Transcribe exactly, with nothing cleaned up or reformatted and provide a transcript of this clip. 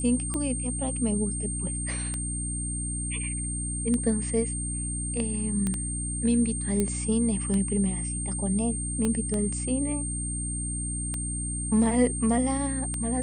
tienen que coquetear para que me guste, pues. Entonces, em, me invitó al cine, fue mi primera cita con él. Me invitó al cine. Mal, mala, mala